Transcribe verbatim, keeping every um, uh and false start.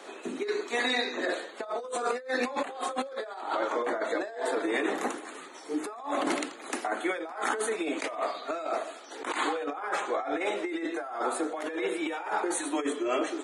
Que, que, ele, que a bolsa dele não possa molhar. Vai colocar aqui né? a bolsa dele. Então, aqui o elástico é o seguinte, ó. Ah, o elástico, além dele estar, você pode aliviar com esses dois ganchos.